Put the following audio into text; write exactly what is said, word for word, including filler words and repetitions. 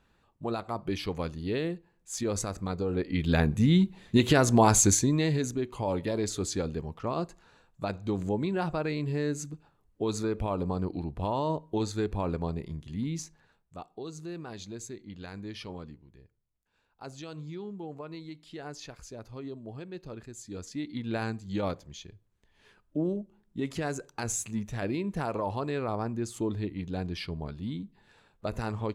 ملقب به شوالیه، سیاستمدار ایرلندی، یکی از مؤسسین حزب کارگر سوسیال دموکرات و دومین رهبر این حزب، عضو پارلمان اروپا، عضو پارلمان انگلیس و عضو مجلس ایرلند شمالی بوده. از جان هیوم به عنوان یکی از شخصیت‌های مهم تاریخ سیاسی ایرلند یاد میشه. او یکی از اصلی ترین طراحان روند صلح ایرلند شمالی و تنها